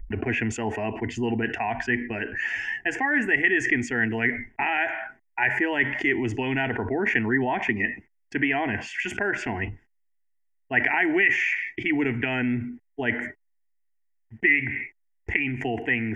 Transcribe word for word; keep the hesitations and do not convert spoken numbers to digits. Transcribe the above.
to push himself up, which is a little bit toxic. But as far as the hit is concerned, like I I feel like it was blown out of proportion rewatching it, to be honest, just personally. Like, I wish he would have done like big painful things